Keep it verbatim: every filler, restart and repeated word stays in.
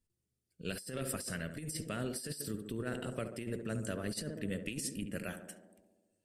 La seva façana principal s'estructura a partir de planta baixa, primer pis i terrat.